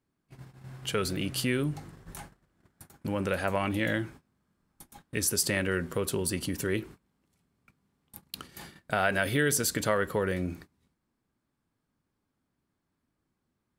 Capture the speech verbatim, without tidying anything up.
chose an E Q. The one that I have on here is the standard Pro Tools E Q three. Uh, now here's this guitar recording